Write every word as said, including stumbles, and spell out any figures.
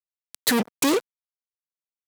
tutti